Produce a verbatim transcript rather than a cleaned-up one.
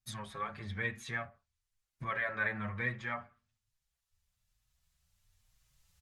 sono stato anche in Svezia, vorrei andare in Norvegia.